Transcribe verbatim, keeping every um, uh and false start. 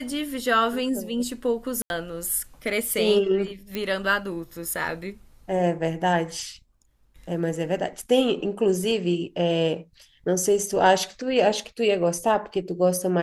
de jovens vinte e poucos anos, crescendo e Sim, virando adultos, sabe? é verdade. É, mas é verdade. Tem, inclusive, é, não sei se tu acho que tu ia, acho que tu ia gostar, porque tu gosta mais